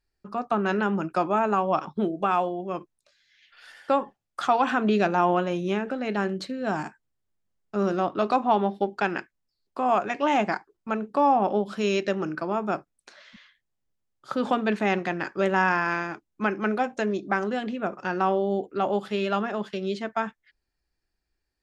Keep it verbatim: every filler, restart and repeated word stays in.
ก็ตอนนั้นน่ะเหมือนกับว่าเราอะหูเบาแบบก็เขาก็ทำดีกับเราอะไรเงี้ยก็เลยดันเชื่อเออแล้วแล้วก็พอมาคบกันอะก็แรกๆอะมันก็โอเคแต่เหมือนกับว่าแบบคือคนเป็นแฟนกันอะเวลามันมันก็จะมีบางเรื่องที่แบบอ่ะเราเราโอเคเราไม่โอเคงี้ใช่ปะ